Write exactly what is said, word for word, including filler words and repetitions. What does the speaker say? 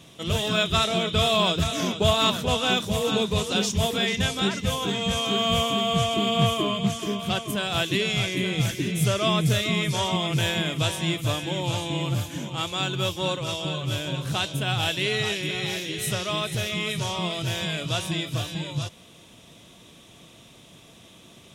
لوح قرار داد با اخلاق خوب و گذشت ما بین مردم. خط علی صراط ایمان وظیفمون عمل به قرآن. خط علی صراط ایمان وظیفمون.